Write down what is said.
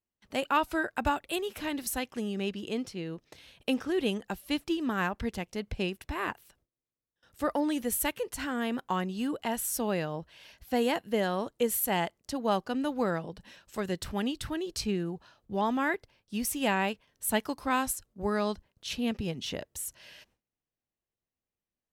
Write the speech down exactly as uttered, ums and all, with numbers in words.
They offer about any kind of cycling you may be into, including a fifty-mile protected paved path. For only the second time on U S soil, Fayetteville is set to welcome the world for the twenty twenty-two Walmart U C I Cyclocross World Championships.